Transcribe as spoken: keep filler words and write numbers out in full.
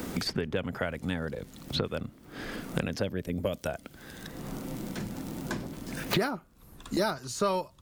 It's the Democratic narrative. So then, then it's everything but that. Yeah, yeah. So